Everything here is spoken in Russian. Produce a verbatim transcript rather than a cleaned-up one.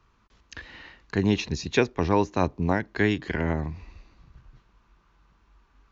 конечно сейчас пожалуйста однако игра